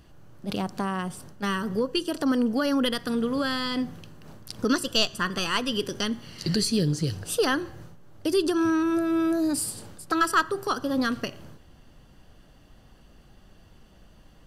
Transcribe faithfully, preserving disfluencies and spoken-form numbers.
dari atas. Nah gue pikir temen gue yang udah datang duluan. Gue masih kayak santai aja gitu kan. Itu siang siang. Siang. Itu jam setengah satu kok kita nyampe.